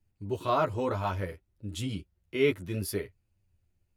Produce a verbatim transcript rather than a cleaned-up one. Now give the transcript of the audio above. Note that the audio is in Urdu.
بخار ہو رہا ہے، جی ایک دن سے۔